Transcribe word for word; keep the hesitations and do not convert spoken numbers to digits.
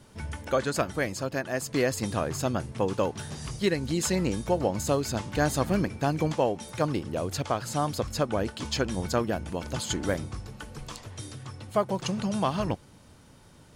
各位早晨，歡迎收聽 S B S 電台新聞報導。二零二四年國王壽辰嘅授勳名單公佈，今年有七百三十七位傑出澳洲人獲得殊榮。法國總統馬克龍